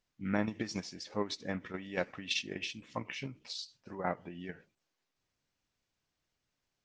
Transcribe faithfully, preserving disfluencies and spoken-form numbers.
Many businesses host employee appreciation functions throughout the year.